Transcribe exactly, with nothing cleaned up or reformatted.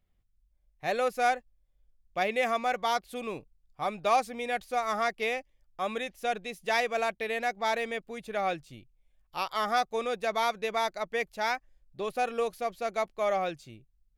Hello sir, पहिने हमर बात सुनू। हम दस मिनटसँ अहाँकेँ अमृतसर दिस जायवला ट्रेनक बारेमे पूछि रहल छी आ अहाँ कोनो जवाब देबाक अपेक्षा दोसर लोकसभसँ गप कऽ रहल छी।